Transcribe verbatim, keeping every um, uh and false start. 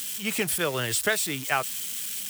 You can fill in, especially out